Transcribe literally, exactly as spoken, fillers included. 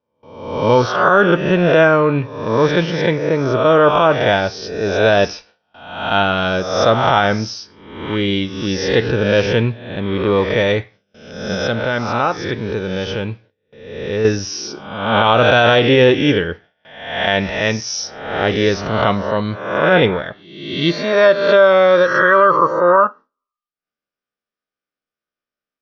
most hard to pin down, most interesting things about our podcast is that uh, sometimes we we stick to the mission and we do okay, and sometimes not sticking to the mission is not a bad idea either, and hence ideas can come from anywhere. You see that uh, that trailer for four?